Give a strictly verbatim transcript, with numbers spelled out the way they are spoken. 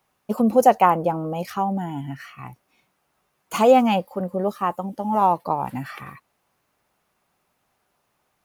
นี่คุณผู้จัดการยังไม่เข้ามาค่ะถ้ายังไงคุณคุณลูกค้าต้องต้องรอก่อนนะคะ